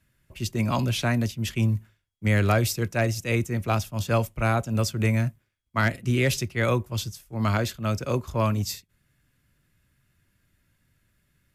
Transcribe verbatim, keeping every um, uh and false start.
dingen anders zijn. Dat je misschien meer luistert tijdens het eten in plaats van zelf praat en dat soort dingen. Maar die eerste keer ook was het voor mijn huisgenoten ook gewoon iets